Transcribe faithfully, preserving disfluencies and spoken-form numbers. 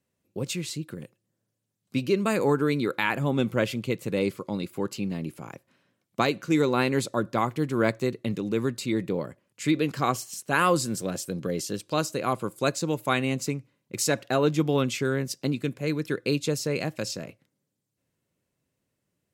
What's your secret? Begin by ordering your at-home impression kit today for only fourteen ninety-five dollars. Byte Clear aligners are doctor-directed and delivered to your door. Treatment costs thousands less than braces, plus they offer flexible financing, accept eligible insurance, and you can pay with your H S A F S A.